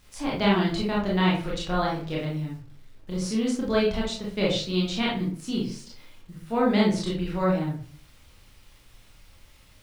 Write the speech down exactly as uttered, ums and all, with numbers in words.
sat down and took out the knife which Bella had given him. But as soon as the blade touched the fish, the enchantment ceased, and four men stood before him.